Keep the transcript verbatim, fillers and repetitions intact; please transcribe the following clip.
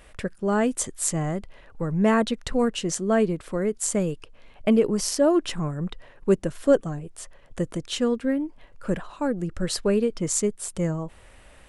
Electric lights, it said, were magic torches lighted for its sake, and it was so charmed with the footlights that the children could hardly persuade it to sit still.